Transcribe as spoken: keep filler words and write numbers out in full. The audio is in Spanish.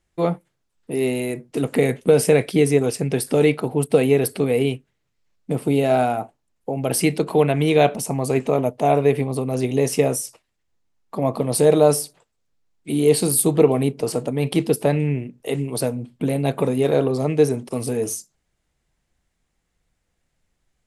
Eh, de lo que puedo hacer aquí es ir al centro histórico. Justo ayer estuve ahí. Me fui a un barcito con una amiga, pasamos ahí toda la tarde, fuimos a unas iglesias como a conocerlas. Y eso es súper bonito. O sea, también Quito está en, en, o sea, en plena cordillera de los Andes, entonces